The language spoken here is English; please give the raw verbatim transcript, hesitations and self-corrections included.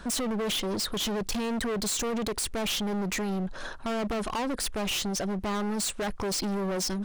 Unanswered wishes, which have attained to a distorted expression in the dream, are above all expressions of a boundless, reckless egoism.